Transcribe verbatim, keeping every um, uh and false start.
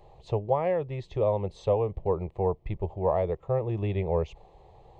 So why are these two elements so important for people who are either currently leading or